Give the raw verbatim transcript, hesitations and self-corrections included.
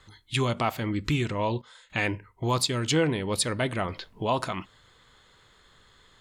UiPath M V P role, and what's your journey, what's your background? Welcome.